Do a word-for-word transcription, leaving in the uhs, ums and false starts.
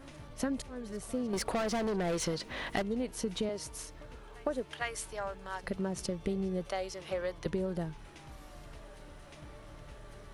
Sometimes the scene is quite animated, and then it suggests what a place the old market must have been in the days of Herod the Builder.